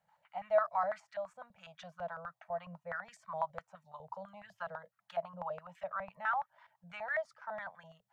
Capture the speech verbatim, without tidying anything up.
And there are still some pages that are reporting very small bits of local news that are getting away with it right now. There is currently